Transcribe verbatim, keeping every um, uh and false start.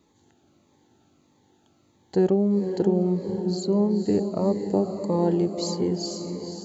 трум трум зомби апокалипсис